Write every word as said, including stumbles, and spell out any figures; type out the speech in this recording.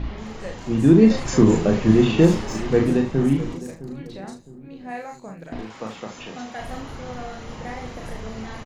We do this through a judicious, regulatory, Mihaela Condra. infrastructure.